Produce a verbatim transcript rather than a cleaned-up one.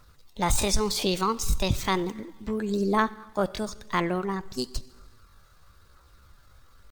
La saison suivante, Stéphane Boulila retourne à l'Olympique.